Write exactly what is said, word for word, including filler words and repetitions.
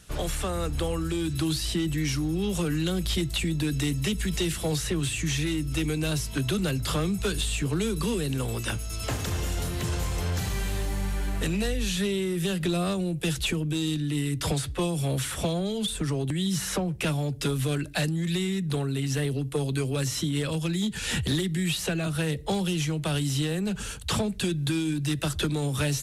Enfin, dans le dossier du jour, l'inquiétude des députés français au sujet des menaces de Donald Trump sur le Groenland. Neige et verglas ont perturbé les transports en France. Aujourd'hui, cent quarante vols annulés dans les aéroports de Roissy et Orly. Les bus à l'arrêt en région parisienne. trente-deux départements restent